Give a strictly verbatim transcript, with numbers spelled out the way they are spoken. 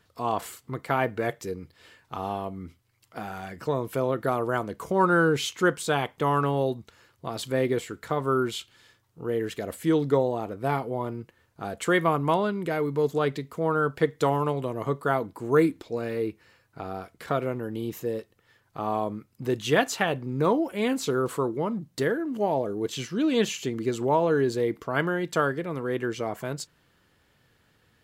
off Mekhi Becton. Um, uh, Clelin got around the corner, strip sacked Darnold. Las Vegas recovers. Raiders got a field goal out of that one. Uh, Trayvon Mullen, guy we both liked at corner, picked Darnold on a hook route. Great play. Uh, cut underneath it. Um, the Jets had no answer for one Darren Waller, which is really interesting because Waller is a primary target on the Raiders offense.